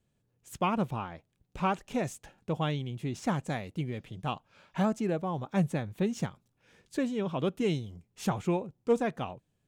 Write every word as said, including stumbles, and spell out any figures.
Spotify、Podcast 都欢迎您去下载订阅频道，还要记得帮我们按赞分享。最近有好多电影、小说都在搞